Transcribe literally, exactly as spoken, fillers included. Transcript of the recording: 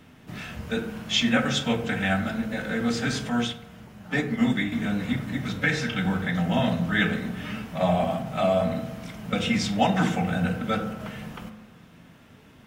that she never spoke to him, and it was his first big movie, and he, he was basically working alone, really. Uh, um, but he's wonderful in it. But